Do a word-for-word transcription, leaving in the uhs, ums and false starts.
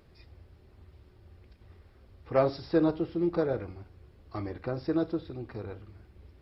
Fransız Senatosu'nun kararı mı? Amerikan Senatosu'nun kararı mı?